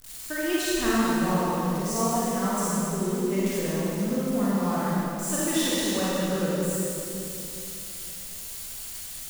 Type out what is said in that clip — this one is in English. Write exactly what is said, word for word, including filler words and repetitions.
For each pound of water, dissolve an ounce of blue vitriol in lukewarm water, sufficient to wet the goods.